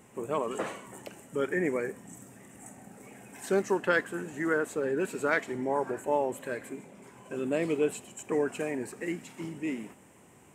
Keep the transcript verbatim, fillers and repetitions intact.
for the hell of it. But anyway, Central Texas, U S A. This is actually Marble Falls, Texas. And the name of this store chain is H E B.